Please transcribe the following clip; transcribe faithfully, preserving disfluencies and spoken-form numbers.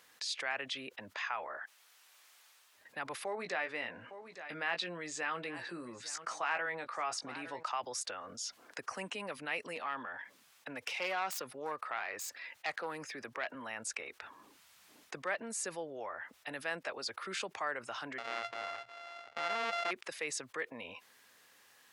strategy, and power. Now, before we dive in, imagine resounding hooves clattering across medieval cobblestones, the clinking of knightly armor, and the chaos of war cries echoing through the Breton landscape. The Breton Civil War, an event that was a crucial part of the Hundred Years' War, not only shaped the face of Brittany,